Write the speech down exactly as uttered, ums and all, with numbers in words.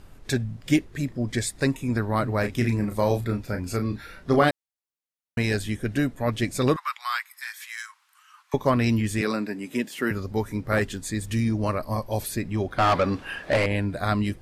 to get people just thinking the right way, getting involved in things. And the way is you could do projects a little bit like if you book on Air New Zealand and you get through to the booking page and says, do you want to offset your carbon? And um, you